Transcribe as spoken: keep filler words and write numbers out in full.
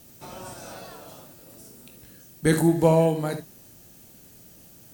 Begu ball, my